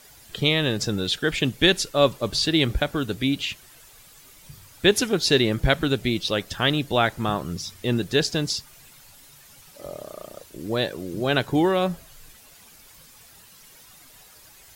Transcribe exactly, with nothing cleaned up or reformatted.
can, and it's in the description. Bits of obsidian pepper the beach. Bits of obsidian pepper the beach like tiny black mountains. In the distance, uh, Wenakura.